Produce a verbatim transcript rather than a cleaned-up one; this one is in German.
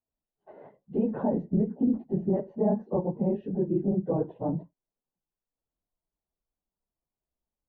Dekra ist Mitglied des Netzwerks Europäische Bewegung Deutschland.